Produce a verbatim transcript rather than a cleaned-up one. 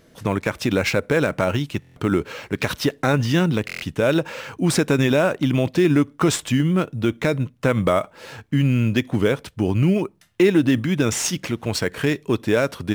dans le quartier de la Chapelle à Paris, qui est un peu le, le quartier indien de la capitale, où cette année-là, il montait le costume de Kantamba, une découverte pour nous et le début d'un cycle consacré au théâtre des